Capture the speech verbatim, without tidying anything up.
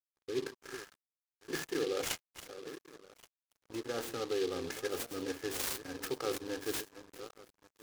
istiyorlar. Vibrasyona dayalan bir şey aslında nefes. Yani çok az bir nefes